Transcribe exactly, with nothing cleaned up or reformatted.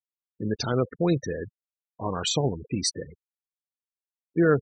in the time appointed on our solemn feast day. We are